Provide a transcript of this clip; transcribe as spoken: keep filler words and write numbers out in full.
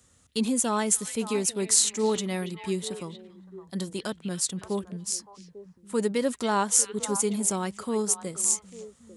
In his eyes the figures were extraordinarily beautiful, and of the utmost importance, for the bit of glass which was in his eye caused this.